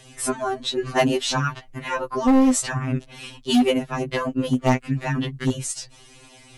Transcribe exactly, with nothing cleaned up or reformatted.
some lunch and plenty of shot, and have a glorious time, even if I don't meet that confounded beast.